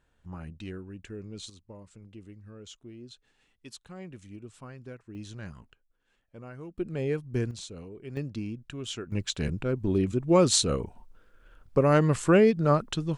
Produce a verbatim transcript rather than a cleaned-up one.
"My dear," returned Missus Boffin, giving her a squeeze, "it's kind of you to find that reason out, and I hope it may have been so, and indeed, to a certain extent, I believe it was so. But I am afraid not to the